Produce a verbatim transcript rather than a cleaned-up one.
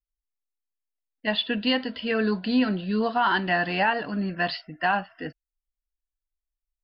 Er studierte Theologie und Jura an der Real Universidad de